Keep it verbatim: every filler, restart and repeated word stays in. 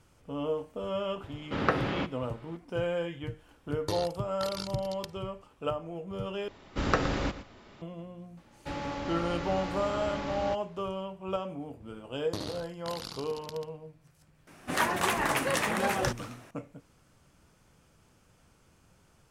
Par Paris, dans la bouteille, le bon vin m'endort, l'amour me répond. Le bon vin m'endort, l'amour me réveille encore.